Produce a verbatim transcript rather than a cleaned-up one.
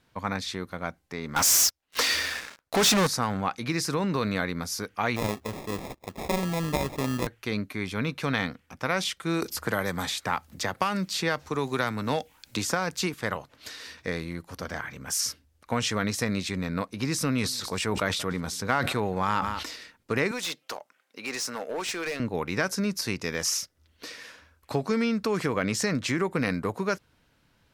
お話を伺っています。越野さんはイギリスロンドンにあります アイエスエス 国際問題戦略研究所に去年新しく作られましたジャパンチアプログラムのリサーチフェローということであります。今週はにせんにじゅうねんのイギリスのニュースご紹介しておりますが、今日はブレグジット、イギリスの欧州連合離脱についてです。国民投票がにせんじゅうろくねんろくがつ